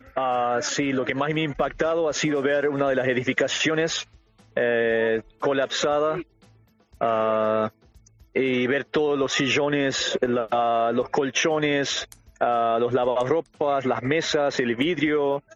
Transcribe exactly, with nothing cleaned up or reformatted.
Uh, sí, lo que más me ha impactado ha sido ver una de las edificaciones eh, colapsada uh, y ver todos los sillones, la, los colchones, uh, los lavarropas, las mesas, el vidrio,